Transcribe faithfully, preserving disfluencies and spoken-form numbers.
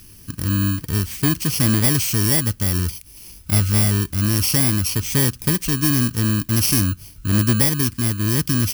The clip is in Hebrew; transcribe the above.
פונקציה שאמורה לסייע בתהליך, אבל הנאשם, השופט, כל הצדדים הם אנשים, ומדובר בהתנהגויות